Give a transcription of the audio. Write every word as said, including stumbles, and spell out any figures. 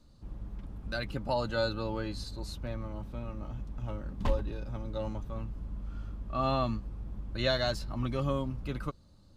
I can apologize, by the way. He's still spamming my phone. I haven't replied yet. I haven't got on my phone. Um, but yeah, guys, I'm gonna go home, get a quick